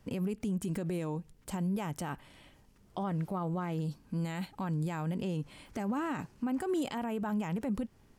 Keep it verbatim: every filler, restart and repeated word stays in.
Everything Jingle Bell ฉันอยากจะอ่อนกว่าวัยนะอ่อนเยาว์นั่นเองแต่ว่ามันก็มีอะไรบางอย่างที่เป็นพฤ